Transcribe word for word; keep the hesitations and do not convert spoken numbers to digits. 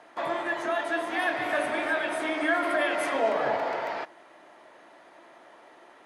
For the judges yet, because we haven't seen your fan score.